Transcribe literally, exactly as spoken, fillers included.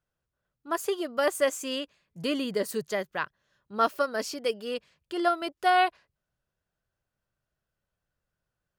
ꯃꯁꯤꯒꯤ ꯕꯁ ꯑꯁꯤ ꯗꯤꯜꯂꯤꯗꯁꯨ ꯆꯠꯄ꯭ꯔꯥ? ꯃꯐꯝ ꯑꯁꯤꯗꯒꯤ ꯀꯤꯂꯣꯃꯤꯇꯔ